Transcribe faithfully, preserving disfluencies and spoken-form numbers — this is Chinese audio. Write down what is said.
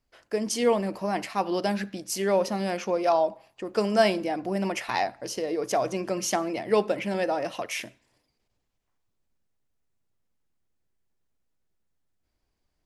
跟鸡肉那个口感差不多，但是比鸡肉相对来说要就是更嫩一点，不会那么柴，而且有嚼劲，更香一点，肉本身的味道也好吃。